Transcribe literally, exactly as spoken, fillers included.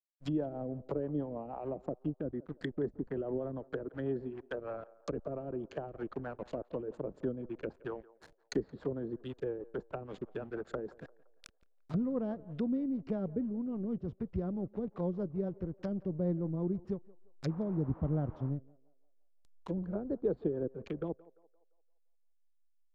dia un premio alla fatica di tutti questi che lavorano per mesi per preparare i carri, come hanno fatto le frazioni di Castion che si sono esibite quest'anno sul Pian delle Feste. Allora, domenica a Belluno noi ci aspettiamo qualcosa di altrettanto bello. Maurizio, hai voglia di parlarcene? Con grande piacere, perché dopo